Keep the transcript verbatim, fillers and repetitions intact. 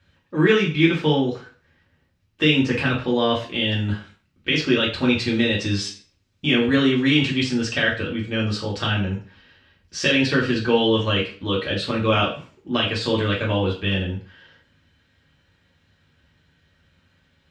a really beautiful thing to kind of pull off in basically like twenty-two minutes is, you know, really reintroducing this character that we've known this whole time and setting sort of his goal of like, look, I just want to go out like a soldier, like I've always been. And